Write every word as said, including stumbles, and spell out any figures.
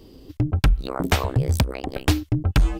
Your phone is ringing.